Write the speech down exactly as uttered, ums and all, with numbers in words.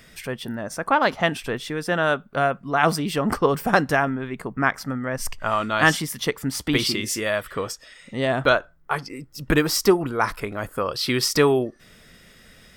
Henstridge in this. I quite like Henstridge. She was in a, a lousy Jean-Claude Van Damme movie called Maximum Risk. Oh, nice. And she's the chick from Species. Species, yeah, of course. Yeah. But I, but it was still lacking, I thought. She was still...